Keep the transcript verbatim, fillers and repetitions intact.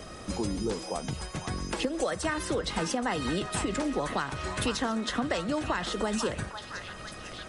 过于乐观。苹果加速产线外移、去中国化，据称成本优化是关键。